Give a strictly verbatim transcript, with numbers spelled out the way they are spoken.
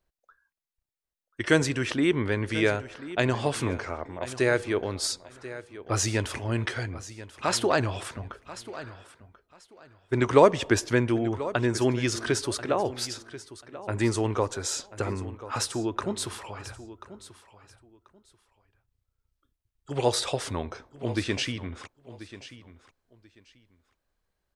Wir können sie durchleben, wenn wir eine Hoffnung haben, auf der wir uns basierend freuen können. Hast du eine Hoffnung? Wenn du gläubig bist, wenn du an den Sohn Jesus Christus glaubst, an den Sohn Gottes, dann hast du Grund zur Freude. Du brauchst Hoffnung, um dich entschieden.